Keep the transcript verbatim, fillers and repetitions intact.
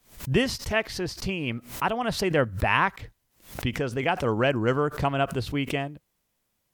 this Texas team, I don't want to say they're back because they got the Red River coming up this weekend.